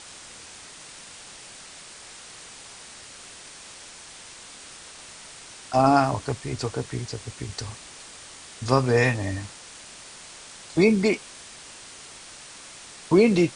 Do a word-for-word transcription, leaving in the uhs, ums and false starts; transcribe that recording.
Ah, ho capito, ho capito, ho capito. Va bene. Quindi, quindi